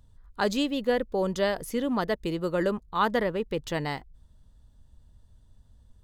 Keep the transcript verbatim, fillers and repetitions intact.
அஜீவிகர் போன்ற சிறு மதப் பிரிவுகளும் ஆதரவைப் பெற்றன.